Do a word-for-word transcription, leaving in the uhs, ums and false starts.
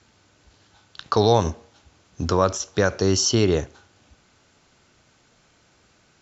клон двадцать пятая серия